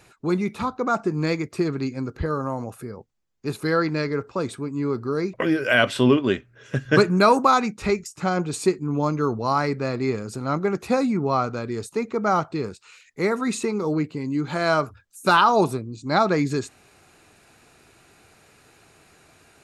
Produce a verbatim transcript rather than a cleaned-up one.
When you talk about the negativity in the paranormal field, it's a very negative place. Wouldn't you agree? Oh, yeah, absolutely. But nobody takes time to sit and wonder why that is. And I'm going to tell you why that is. Think about this. Every single weekend, you have thousands. Nowadays, it's